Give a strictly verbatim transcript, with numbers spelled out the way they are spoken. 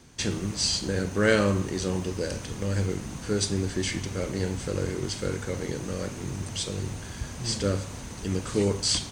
Now Brown is onto that, and I have a person in the fishery department, a young fellow who was photocopying at night and selling stuff in the courts.